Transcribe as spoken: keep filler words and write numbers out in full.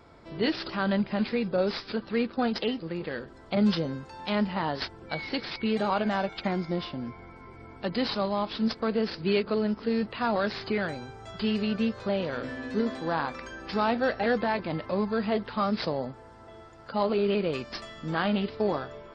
This Town and Country boasts a three point eight liter engine, and has a six-speed automatic transmission. Additional options for this vehicle include power steering, D V D player, roof rack, driver airbag and overhead console. Call eight eight eight, nine eight four,